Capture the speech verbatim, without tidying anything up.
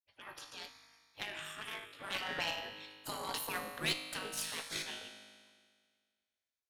and hard railway or for brick construction.